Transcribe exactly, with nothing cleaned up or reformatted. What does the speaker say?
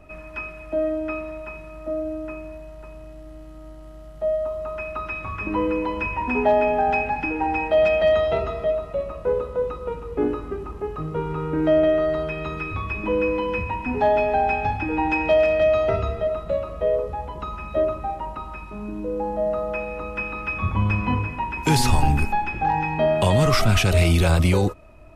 Összhang. A Marosvásárhelyi Rádió